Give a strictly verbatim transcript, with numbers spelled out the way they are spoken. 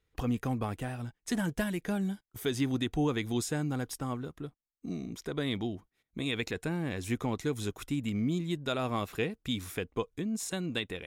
Premier compte bancaire, là. Tu sais, dans le temps à l'école, là, vous faisiez vos dépôts avec vos scènes dans la petite enveloppe. Là. Hum, c'était bien beau. Mais avec le temps, ce vieux compte-là vous a coûté des milliers de dollars en frais, puis vous ne faites pas une scène d'intérêt.